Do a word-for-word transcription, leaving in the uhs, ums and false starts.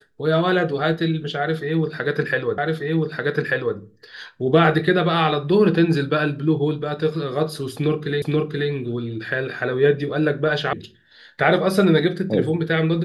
ويا ولد وهات ال- مش عارف ايه والحاجات الحلوه دي، عارف ايه والحاجات الحلوه دي. وبعد كده بقى على الظهر تنزل بقى البلو هول بقى، تغ- غطس وسنوركلينج سنوركلينج والحلويات دي. وقال لك بقى شعاب. انت عارف اصلا ان انا جبت حلو. التليفون بتاعي مضاد